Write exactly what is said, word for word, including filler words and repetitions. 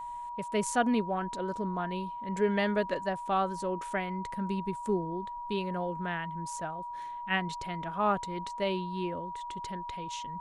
If they suddenly want a little money and remember that their father's old friend can be befooled, being an old man himself, and tender-hearted, they yield to temptation.